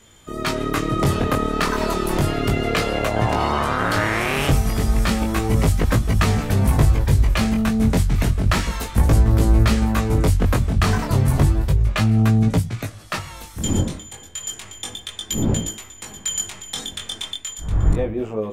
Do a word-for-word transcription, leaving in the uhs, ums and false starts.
Я вижу